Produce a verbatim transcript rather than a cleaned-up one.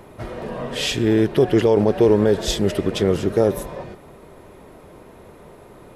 Și totuși la următorul meci, nu știu cu cine o jucat,